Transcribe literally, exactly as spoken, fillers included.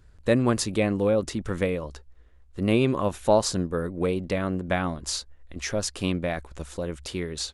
Then once again loyalty prevailed. The name of Felsenburgh weighed down the balance, and trust came back with a flood of tears.